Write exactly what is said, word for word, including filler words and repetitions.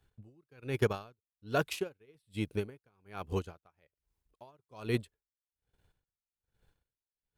عبور کرنے کے بعد لکشیہ ریس جیتنے میں کامیاب ہو جاتا ہے اور کالج